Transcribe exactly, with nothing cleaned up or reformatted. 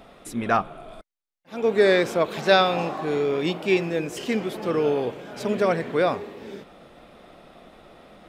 있습니다. 한국에서 가장 그 인기 있는 스킨 부스터로 성장을 했고요.